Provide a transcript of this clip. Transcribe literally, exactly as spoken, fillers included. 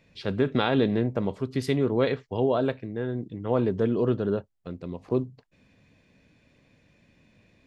شديت معاه لان انت المفروض في سينيور واقف، وهو قال لك ان ان هو اللي اداني الاوردر ده، فانت المفروض.